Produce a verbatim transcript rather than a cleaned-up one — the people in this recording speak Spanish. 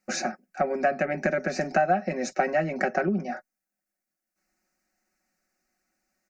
abundantemente representada en España y en Cataluña.